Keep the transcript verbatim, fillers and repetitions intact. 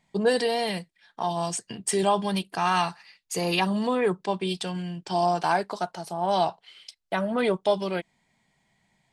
오늘은 어 스 음 들어보니까 이제 약물요법이 좀 더 나을 것 같아서 약물요법으로